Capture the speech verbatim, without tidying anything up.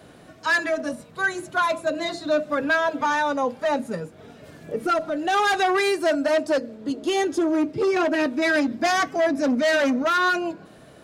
under the Three Strikes Initiative for Nonviolent Offenses. And so for no other reason than to begin to repeal that very backwards and very wrong